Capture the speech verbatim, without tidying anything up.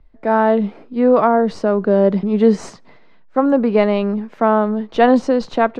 God, you are so good. You just, from the beginning, from Genesis chapter